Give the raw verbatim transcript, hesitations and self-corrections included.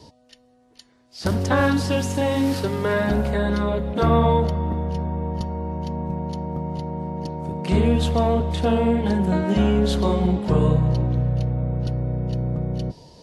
Sometimes there's things a man cannot know. The gears won't turn and the leaves won't grow.